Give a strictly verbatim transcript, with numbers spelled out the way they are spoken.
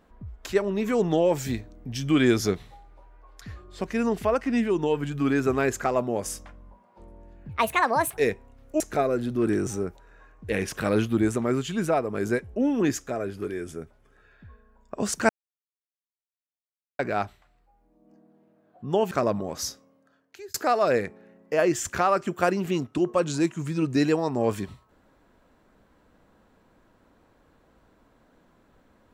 que é um nível nove de dureza. Só que ele não fala que é nível nove de dureza na escala Moss. A escala Moss? É, uma escala de dureza. É a escala de dureza mais utilizada, mas é uma escala de dureza. Os caras... nove escala Moss. Que escala é? É a escala que o cara inventou pra dizer que o vidro dele é uma nove.